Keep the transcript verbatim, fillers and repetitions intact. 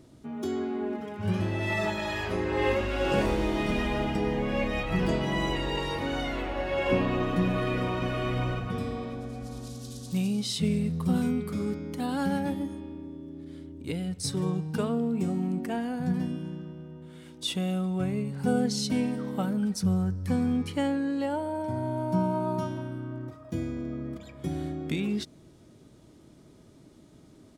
你习惯孤单，也足够勇敢，却为何喜欢坐等天亮？